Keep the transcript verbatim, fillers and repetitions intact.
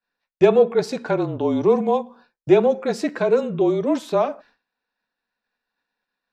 Demokrasi karın doyurur mu? Demokrasi karın doyurursa